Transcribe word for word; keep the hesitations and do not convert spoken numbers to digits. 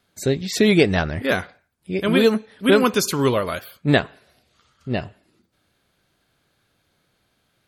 So, so you're getting down there. Yeah. You, and we, we, we, we don't want this to rule our life. No. No.